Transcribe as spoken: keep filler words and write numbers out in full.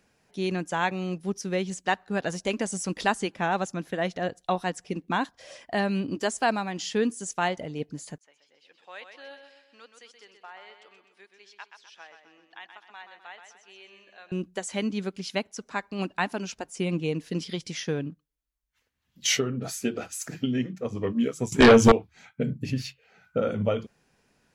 gehen und sagen, wozu welches Blatt gehört. Also ich denke, das ist so ein Klassiker, was man vielleicht auch als Kind macht. Ähm, das war immer mein schönstes Walderlebnis tatsächlich. Und heute nutze ich den Wald, um wirklich abzuschalten. Einfach mal in den Wald zu gehen, ähm, das Handy wirklich wegzupacken und einfach nur spazieren gehen, finde ich richtig schön. Schön, dass dir das gelingt. Also bei mir ist das eher so, wenn ich äh, im Wald